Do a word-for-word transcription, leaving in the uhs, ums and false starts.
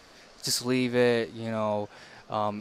just leave it, you know, um,